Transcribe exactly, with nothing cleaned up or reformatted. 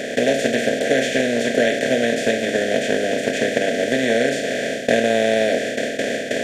lots of different questions, great comments. Thank you very much everyone for checking out my videos. And uh,